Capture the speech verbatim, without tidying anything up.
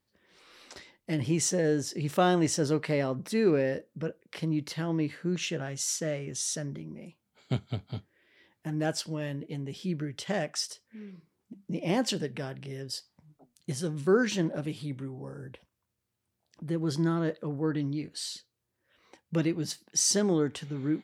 And he says, he finally says, okay, I'll do it, but can you tell me who should I say is sending me? And that's when in the Hebrew text, mm. the answer that God gives is a version of a Hebrew word that was not a, a word in use, but it was similar to the root